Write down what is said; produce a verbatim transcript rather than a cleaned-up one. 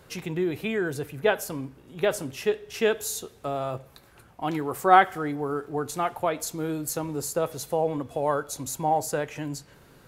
What you can do here is if you've got some you got some chip, chips uh, on your refractory where, where it's not quite smooth, some of the stuff is falling apart, some small sections,